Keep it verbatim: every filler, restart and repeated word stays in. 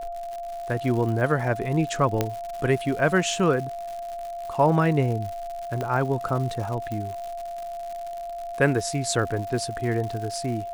that you will never have any trouble, but if you ever should, call my name, and I will come to help you." Then the sea serpent disappeared into the sea.